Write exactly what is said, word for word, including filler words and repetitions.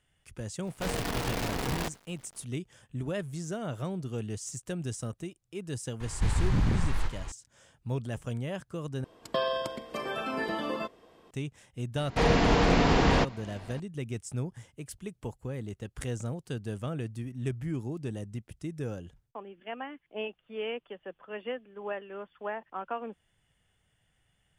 Occupation face au projet de l'entreprise intitulé « Loi visant à rendre le système de santé et de services sociaux plus efficace ». Maude Lafrenière, coordonnatrice et d'entrée de la vallée de la Gatineau, explique pourquoi elle était présente devant le, du- le bureau de la députée de Hull. On est vraiment inquiet que ce projet de loi-là soit encore une